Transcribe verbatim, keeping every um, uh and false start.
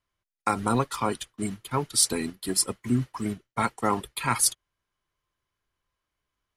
A malachite green counterstain gives a blue-green background cast.